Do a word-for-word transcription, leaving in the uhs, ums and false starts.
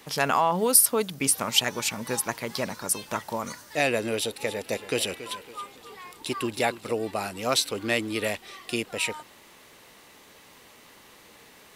ahhoz, hogy biztonságosan közlekedjenek az utakon. Ellenőrzött keretek között ki tudják próbálni azt, hogy mennyire képesek